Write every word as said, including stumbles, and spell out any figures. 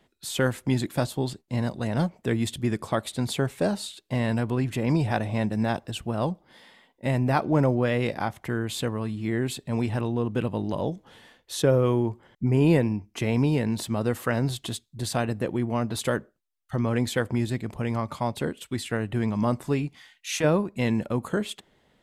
surf music festivals in Atlanta. There used to be the Clarkston Surf Fest, and I believe Jamie had a hand in that as well. And that went away after several years, and we had a little bit of a lull. So me and Jamie and some other friends just decided that we wanted to start promoting surf music and putting on concerts. We started doing a monthly show in Oakhurst.